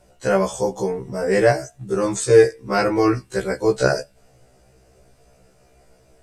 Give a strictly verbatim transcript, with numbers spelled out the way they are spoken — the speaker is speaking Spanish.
Trabajó con madera, bronce, mármol, terracota